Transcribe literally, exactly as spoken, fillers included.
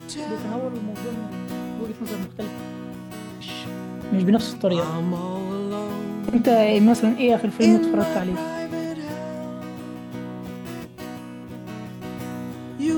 بيتناول الموضوع من وجهة نظر مختلفة، مش مش بنفس الطريقة. انت مثلا ايه اخر فيلم اتفرجت عليه؟